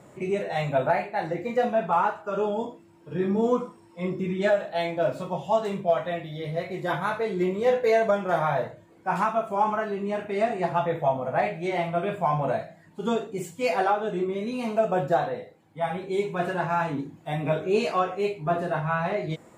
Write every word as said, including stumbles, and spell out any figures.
Interior angle, right ना। लेकिन जब मैं बात करूं रिमूव इंटीरियर एंगल, सो बहुत इंपॉर्टेंट ये है कि जहां पे लिनियर पेयर बन रहा है, कहां पर फॉर्म हो रहा है लिनियर पेयर, यहां पे फॉर्म हो रहा है, राइट, ये एंगल पे फॉर्म हो रहा है। तो जो इसके अलावा जो रिमेनिंग एंगल बच जा रहे हैं, यानी एक बच रहा है एंगल ए और एक बच रहा है ये